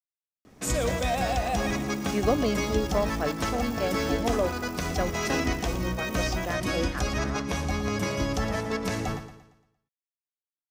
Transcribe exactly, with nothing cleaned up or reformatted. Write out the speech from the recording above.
如果未去過葵涌嘅桃河路，就真係要揾個時間去行下。